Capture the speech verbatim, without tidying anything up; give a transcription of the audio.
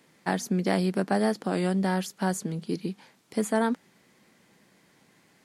درس میدهی و بعد از پایان درس پس میگیری. پسرم